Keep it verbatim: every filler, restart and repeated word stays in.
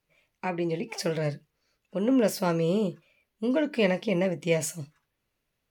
அப்படின்னு சொல்லி சொல்கிறாரு. ஒன்றும் இல்லை சுவாமி, உங்களுக்கு எனக்கு என்ன வித்தியாசம்?